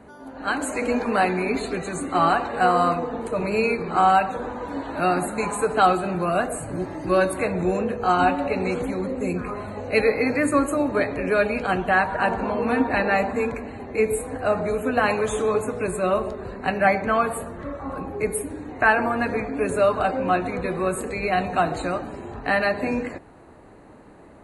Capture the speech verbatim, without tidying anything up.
I'm sticking to my niche, which is art. Um, for me, art uh, speaks a thousand words. Words can wound, art can make you think. It, it is also really untapped at the moment, and I think it's a beautiful language to also preserve. And right now, it's it's paramount that we preserve our multi-diversity and culture. And I think